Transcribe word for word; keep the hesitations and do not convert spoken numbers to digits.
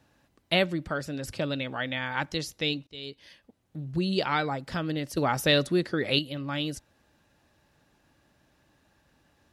every person is killing it right now. I just think that we are like coming into ourselves. We're creating lanes.